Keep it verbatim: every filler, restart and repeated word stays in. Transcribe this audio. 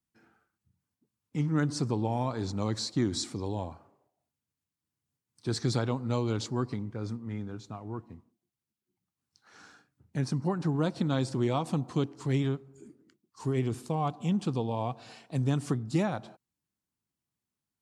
Ignorance of the law is no excuse for the law. Just because I don't know that it's working doesn't mean that it's not working. And it's important to recognize that we often put creative, creative thought into the law and then forget